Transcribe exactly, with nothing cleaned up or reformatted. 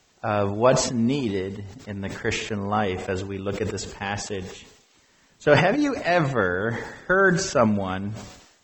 of what's needed in the Christian life as we look at this passage. So have you ever heard someone